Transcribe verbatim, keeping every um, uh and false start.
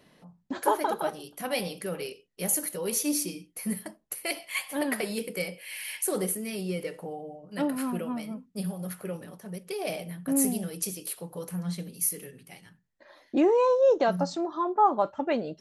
カフェとかに食べに行くより安くて美味しいしってなって、なんかうん。家で、そうですね、家でこう、なんかうんうんうんうん。袋麺、日本の袋麺を食べて、なんか次のうん。一時帰国を楽しみにするみたいな。ユーエーイー でうん。私もハンバーガー食べに行